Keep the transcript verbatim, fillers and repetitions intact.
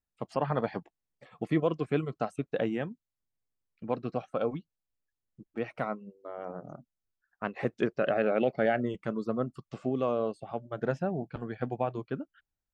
فبصراحه انا بحبه. وفي برضه فيلم بتاع ست ايام، برضه تحفه قوي. بيحكي عن آه، عن حته العلاقه، يعني كانوا زمان في الطفوله صحاب مدرسه وكانوا بيحبوا بعض وكده.